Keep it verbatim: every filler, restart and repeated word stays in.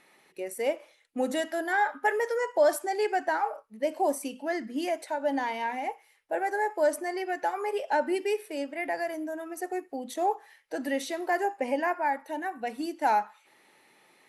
कैसे? मुझे तो ना, पर मैं तुम्हें पर्सनली बताऊं, देखो सीक्वल भी अच्छा बनाया है, पर मैं तुम्हें पर्सनली बताऊं, मेरी अभी भी फेवरेट अगर इन दोनों में से कोई पूछो तो दृश्यम का जो पहला पार्ट था ना वही था।